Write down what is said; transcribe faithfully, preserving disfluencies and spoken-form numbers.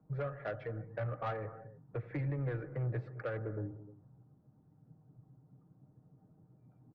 are hatching, and I, the feeling is indescribable.